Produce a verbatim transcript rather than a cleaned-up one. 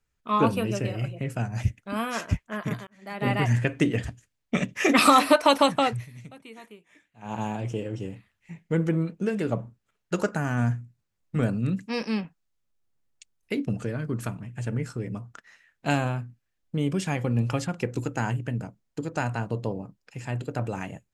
อ๋อเกริ่นโอเคโอเคเฉยโอเคโอเคๆให้ฟัง อ่าอ่าอ่าอ่าได้ คได้ได้ นคุณอคติอะ อ๋อโทษโทษโทษโทษทีโทษทีอ่าโอเคโอเคมันเป็นเรื่องเกี่ยวกับตุ๊กตาเหมือนอืมอืมเอ้ยผมเคยเล่าให้คุณฟังไหมอาจจะไม่เคยมั้งอ่ามีผู้ชายคนหนึ่งเขาชอบเก็บตุ๊กตาที่เป็นแบบตุ๊กตาตาโตๆอะคล้ายๆตุ๊กตาบลายอ่ะ